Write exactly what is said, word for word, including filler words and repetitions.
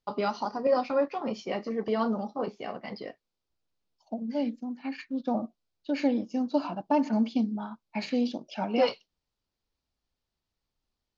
比较好，它味道稍微重一些，就是比较浓厚一些，我感觉。红味增它是一种就是已经做好的半成品吗？还是一种调料？对，